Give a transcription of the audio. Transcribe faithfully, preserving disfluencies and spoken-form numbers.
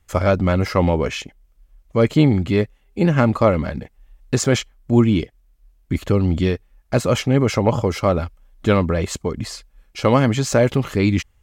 فقط من و شما باشیم. واکیم میگه این همکار منه. اسمش بوریه. ویکتور میگه از آشنایی با شما خوشحالم جناب رئیس پلیس. شما همیشه سرتون خیلی